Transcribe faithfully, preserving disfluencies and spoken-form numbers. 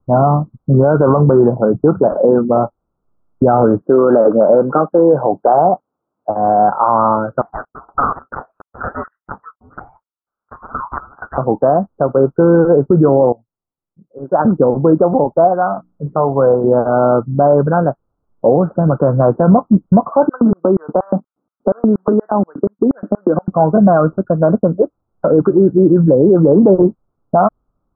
Đó, nhớ Tân Bắn Bi là hồi trước là em ờ, do hồi xưa là nhà em có cái hồ cá, à ờ, xong có hồ cá, xong em cứ em cứ vô em cứ ăn trộm bi trong hồ cá đó. Em sau về uh, ba em mới nói là ủa sao mà càng ngày sao mất mất hết mấy viên bi rồi ta, sao mấy viên bi ở đâu mà trên tí là sao giờ không còn cái nào, sao càng ngày nó càng ít. Rồi em cứ im im im lẻ im lẻ đi đó.